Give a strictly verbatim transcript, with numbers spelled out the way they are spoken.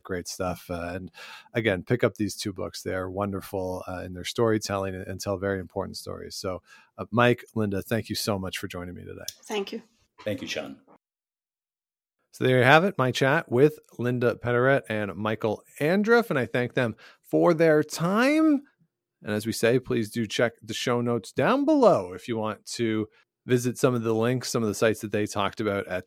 great stuff. Uh, and again, pick up these two books. They are wonderful uh, in their storytelling and, and tell very important stories. So uh, Mike, Linda, thank you so much for joining me today. Thank you. Thank you, Sean. So there you have it, my chat with Linda Pederet and Michael Andriff, and I thank them for their time. And as we say, please do check the show notes down below if you want to visit some of the links, some of the sites that they talked about at